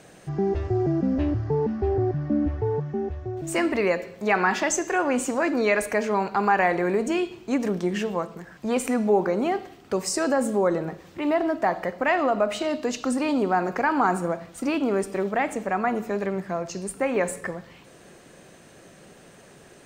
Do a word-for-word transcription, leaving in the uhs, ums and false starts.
Всем привет! Я Маша Осетрова, и сегодня я расскажу вам о морали у людей и других животных. Если Бога нет, то все дозволено. Примерно так, как правило, обобщают точку зрения Ивана Карамазова, среднего из трех братьев в романе Федора Михайловича Достоевского.